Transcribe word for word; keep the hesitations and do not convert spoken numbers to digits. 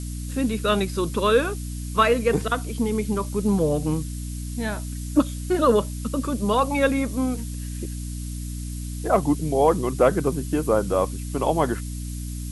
finde ich gar nicht so toll, weil jetzt sage ich nämlich noch Guten Morgen. Ja. So, guten Morgen, ihr Lieben. Ja, guten Morgen und danke, dass ich hier sein darf. Ich bin auch mal gespannt.